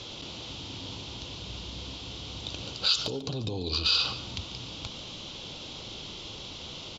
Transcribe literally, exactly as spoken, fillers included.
Что продолжишь?